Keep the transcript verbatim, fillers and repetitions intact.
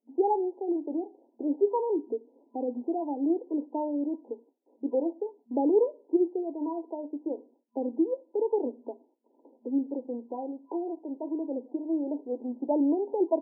y a la ministra del Interior precisamente para que hiciera valer el Estado de Derecho. Y por eso valoro que hoy se haya tomado esta decisión, tardía pero correcta. Es impresentable cómo los tentáculos de la izquierda ideológica, principalmente del Partido